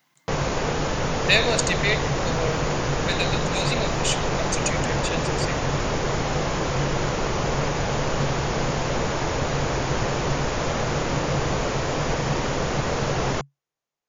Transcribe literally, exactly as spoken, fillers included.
There was debate over whether the closing of the show constituted censorship.